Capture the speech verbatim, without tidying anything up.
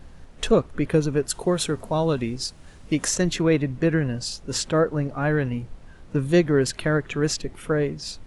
took because of its coarser qualities, the accentuated bitterness, the startling irony, the vigorous characteristic phrase.